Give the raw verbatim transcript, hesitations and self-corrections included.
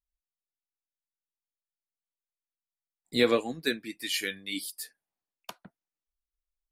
Ja, warum denn bitte schön nicht?